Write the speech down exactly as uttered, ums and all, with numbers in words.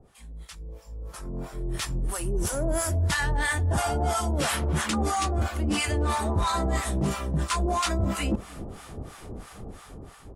When you look at oh, I wanna be the one, I wanna be